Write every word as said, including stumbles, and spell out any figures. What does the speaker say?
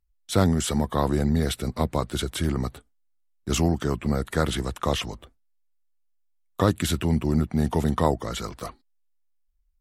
sängyssä makaavien miesten apaattiset silmät ja sulkeutuneet kärsivät kasvot. Kaikki se tuntui nyt niin kovin kaukaiselta.